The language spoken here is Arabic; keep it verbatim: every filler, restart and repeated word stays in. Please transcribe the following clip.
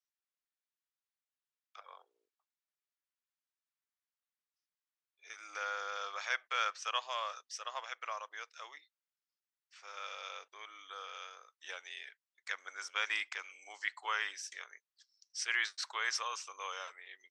آه. ال باحب بصراحة بصراحة باحب العربيات أوي، فدول يعني كان بالنسبة لي كان movie كويس يعني series كويسة أصلًا، آه يعني